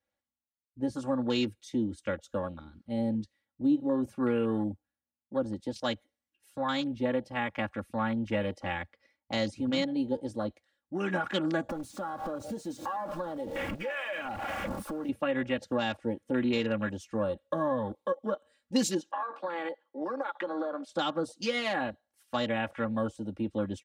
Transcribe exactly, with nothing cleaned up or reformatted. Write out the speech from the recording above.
this is when wave two starts going on. And we go through, what is it, just like flying jet attack after flying jet attack, as humanity is like, we're not going to let them stop us. This is our planet. Yeah! forty fighter jets go after it. thirty-eight of them are destroyed. Oh, uh, well, this is our planet. We're not going to let them stop us. Yeah! Fighter after them. Most of the people are destroyed.